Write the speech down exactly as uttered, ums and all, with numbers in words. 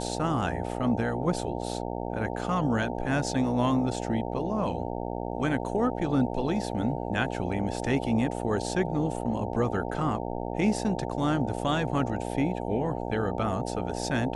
sigh from their whistles at a comrade passing along the street below, when a corpulent policeman, naturally mistaking it for a signal from a brother cop, hastened to climb the five hundred feet or thereabouts of ascent